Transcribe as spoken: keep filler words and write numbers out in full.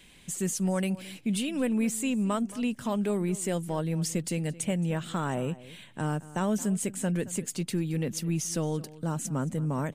This morning, Eugene, when we see monthly condo resale volumes hitting a ten-year high, uh, one thousand six hundred sixty-two units resold last month in March,